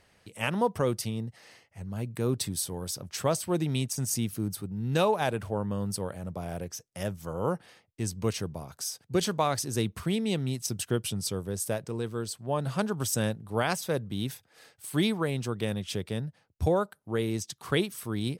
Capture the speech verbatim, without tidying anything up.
Animal protein, and my go-to source of trustworthy meats and seafoods with no added hormones or antibiotics ever is ButcherBox. ButcherBox is a premium meat subscription service that delivers one hundred percent grass-fed beef, free-range organic chicken, pork raised crate-free